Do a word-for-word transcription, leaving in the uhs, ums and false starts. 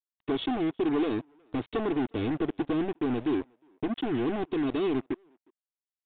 Special ஆஃபர்களை கஸ்டமர்கள் பயன்படுத்திக்காம போனது கொஞ்சம் ஏமாத்தமா தான் இருக்கு.